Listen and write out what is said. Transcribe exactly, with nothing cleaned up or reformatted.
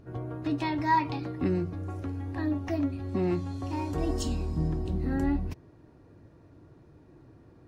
Bitter garden. Mm. Pumpkin. Mm. Cabbage.